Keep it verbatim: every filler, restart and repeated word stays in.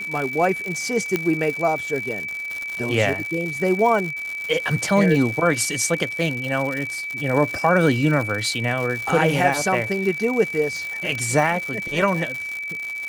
my wife insisted we make lobster again. Those yeah. are the games they won. It, I'm telling They're, you, it works. It's like a thing, you know. It's you know we're part of the universe, you know. We're putting I have it out something there. to do with this. Exactly. They don't know.